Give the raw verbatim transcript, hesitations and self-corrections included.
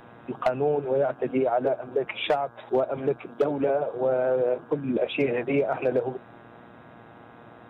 القانون ويعتدي على أملاك الشعب وأملاك الدولة وكل الأشياء هذه احنا له